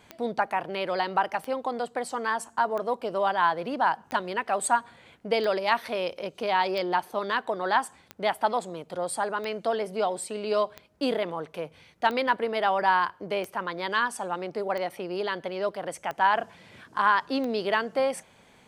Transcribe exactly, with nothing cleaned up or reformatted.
Punta Carnero, la embarcación con dos personas a bordo quedó a la deriva, también a causa del oleaje que hay en la zona, con olas de hasta dos metros. Salvamento les dio auxilio y remolque. También a primera hora de esta mañana, Salvamento y Guardia Civil han tenido que rescatar a inmigrantes